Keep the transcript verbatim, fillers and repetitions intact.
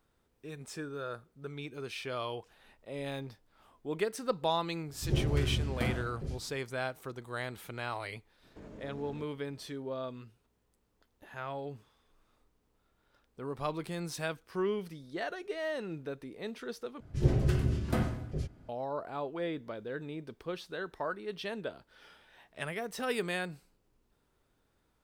into the, the meat of the show. And we'll get to the bombing situation later. We'll save that for the grand finale. And we'll move into um, how the Republicans have proved yet again that the interest of are outweighed by their need to push their party agenda. And I gotta tell you, man,